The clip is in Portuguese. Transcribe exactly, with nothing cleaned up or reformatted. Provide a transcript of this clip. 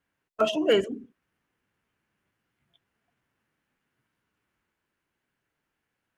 Gosto mesmo.